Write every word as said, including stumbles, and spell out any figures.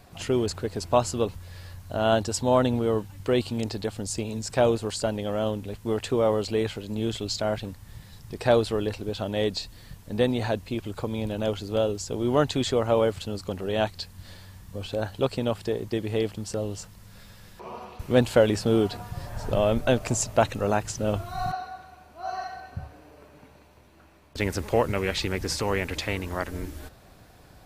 through as quick as possible. And this morning we were breaking into different scenes. Cows were standing around, like we were two hours later than usual starting. The cows were a little bit on edge, and then you had people coming in and out as well, so we weren't too sure how everything was going to react. But uh, lucky enough they, they behaved themselves. It went fairly smooth, so I'm, I can sit back and relax now. I think it's important that we actually make the story entertaining rather than